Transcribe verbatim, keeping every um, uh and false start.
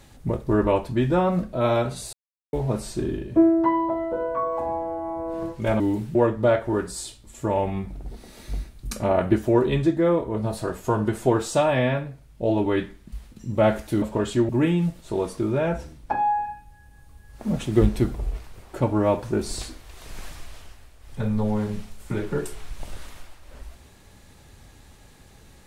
but we're about to be done. Uh, so let's see. Then I'll work backwards from uh, before indigo, or no, sorry, from before cyan all the way back to, of course, you green. So let's do that. I'm actually going to cover up this annoying flicker.